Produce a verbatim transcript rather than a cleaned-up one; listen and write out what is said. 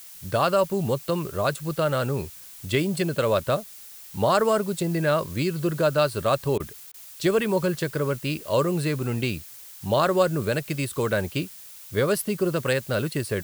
దాదాపు మొత్తం రాజ్పుతానాను జయించిన తర్వాత, మార్వార్కు చెందిన వీర్ దుర్గాదాస్ రాథోడ్ చివరి మొఘల్ చక్రవర్తి ఔరంగజేబు నుండి మార్వార్ను వెనక్కి తీసుకోవడానికి వ్యవస్థీకృత ప్రయత్నాలు చేశాడు.